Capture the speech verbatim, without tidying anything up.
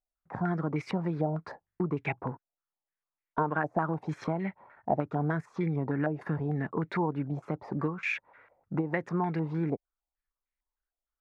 craindre des surveillantes ou des capots. Un brassard officiel, avec un insigne de l'Euphorine autour du biceps gauche, des vêtements de ville